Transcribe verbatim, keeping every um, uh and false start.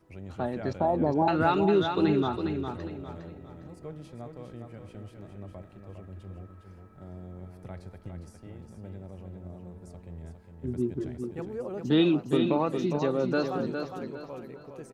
Może nie Ram by उसको नहीं मारता. Zgodzi się na to i wziąć na, na barki to, że będzie mógł w trakcie takiej misji będzie narażony na, na wysokie niebezpieczeństwo. Ja mówię o locie.